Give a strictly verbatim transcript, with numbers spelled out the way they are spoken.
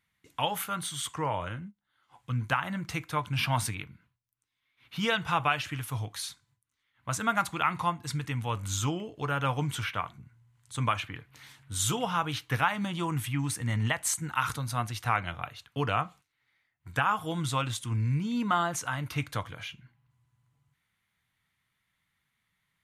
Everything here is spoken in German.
aufhören zu scrollen und deinem TikTok eine Chance geben. Hier ein paar Beispiele für Hooks. Was immer ganz gut ankommt, ist mit dem Wort so oder darum zu starten. Zum Beispiel, so habe ich drei Millionen Views in den letzten achtundzwanzig Tagen erreicht. Oder, darum solltest du niemals einen TikTok löschen.